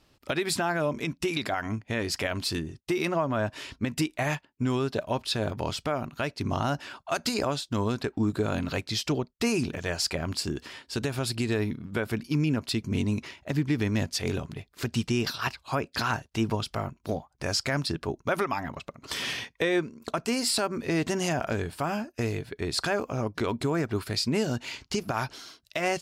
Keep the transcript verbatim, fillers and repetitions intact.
Og det vi snakkede om en del gange her i Skærmtid, det indrømmer jeg, men det er noget, der optager vores børn rigtig meget, og det er også noget, der udgør en rigtig stor del af deres skærmtid. Så derfor så giver det i hvert fald i min optik mening, at vi bliver ved med at tale om det, fordi det er ret høj grad, det vores børn bruger deres skærmtid på. I hvert fald mange af vores børn. Øh, og det, som øh, den her øh, far øh, skrev og, og gjorde, jeg blev fascineret, det var, at